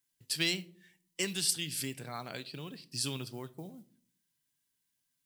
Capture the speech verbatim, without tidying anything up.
Twee industrieveteranen uitgenodigd. Die zullen het woord komen.